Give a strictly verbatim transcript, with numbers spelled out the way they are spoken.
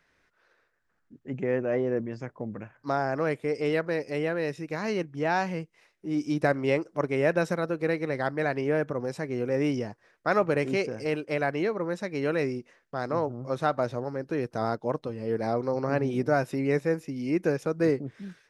¿Y qué detalle te piensas comprar? Mano, es que ella me, ella me decía que, ay, el viaje. Y, y también, porque ella desde hace rato quiere que le cambie el anillo de promesa que yo le di ya. Mano, pero es que ¿Viste? el, el anillo de promesa que yo le di, mano, Ujú, o sea, pasó un momento y yo estaba corto ya. Yo le daba unos, unos anillitos ujú. así bien sencillitos, esos de,